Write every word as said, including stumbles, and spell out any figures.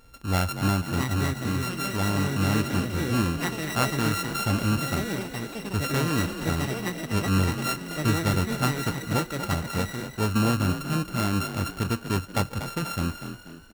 Last month an N L P loan management review offers some insights. The salient point it makes is that a toxic work culture was more than ten times as predictive of attrition